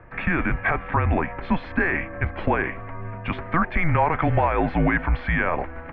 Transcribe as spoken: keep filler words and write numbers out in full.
kid and pet friendly, so stay and play. Just thirteen nautical miles away from Seattle.